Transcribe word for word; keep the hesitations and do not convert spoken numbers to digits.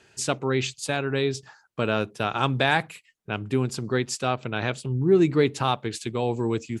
Separation Saturdays, but uh, I'm back and I'm doing some great stuff, and I have some really great topics to go over with you.